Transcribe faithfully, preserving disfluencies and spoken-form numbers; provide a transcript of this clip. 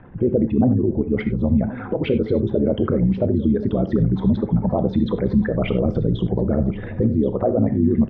Prijeka biti u najmanju ruku još izazovnija. Pokušaj da se obustavi rat u Ukrajini i stabilizuje situacije na Bliskom istoku nakon pada sirijskog predsjednika Bašara al-Asada i sukoba u Gazi, tenzije oko Tajvana i južnog